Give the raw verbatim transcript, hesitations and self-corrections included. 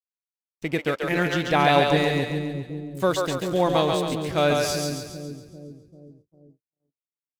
to get their energy dialed in, first and foremost, because